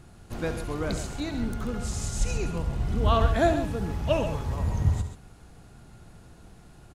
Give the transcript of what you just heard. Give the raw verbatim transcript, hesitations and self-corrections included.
Beds for rest. It's inconceivable to our elven overlords.